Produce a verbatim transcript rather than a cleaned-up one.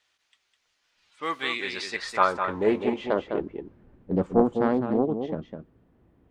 Furby is a six-time Canadian champion and a four-time world champion.